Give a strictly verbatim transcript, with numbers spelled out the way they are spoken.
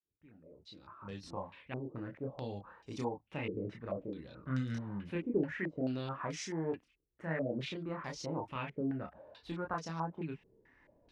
并没有进哈。没错。然后可能之后也就再也联系不到这个人了。嗯。所以这种事情呢，还是在我们身边还鲜有发生的。所以说大家这个